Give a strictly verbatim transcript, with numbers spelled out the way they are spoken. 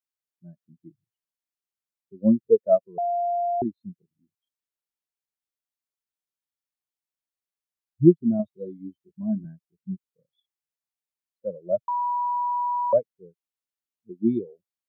Mac computers. The one-click operation is pretty simple to use. Here's the mouse that I use with my Mac with NixPress. It's got a left, right click, the wheel,